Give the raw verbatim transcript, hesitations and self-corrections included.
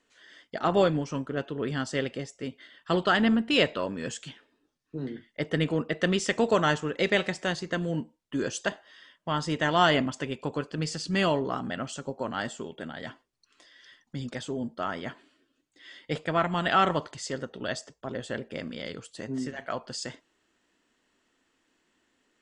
Ja avoimuus on kyllä tullut ihan selkeästi. Halutaan enemmän tietoa myöskin. Hmm. Että, niin kun, että missä kokonaisuus, ei pelkästään sitä mun työstä, vaan siitä laajemmastakin koko, että missä me ollaan menossa kokonaisuutena ja mihinkä suuntaan. Ja ehkä varmaan ne arvotkin sieltä tulee sitten paljon selkeämmin ja just se, että hmm. sitä kautta se